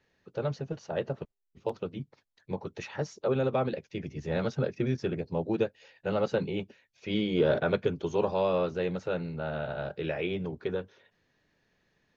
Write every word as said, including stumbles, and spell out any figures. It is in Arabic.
كنت أنا مسافر ساعتها في الفترة دي، ما كنتش حاسس أوي إن أنا باعمل activities، يعني مثلًا الactivities اللي كانت موجودة إن أنا مثلًا إيه، في أماكن تزورها زي مثلًا آه، العين وكده.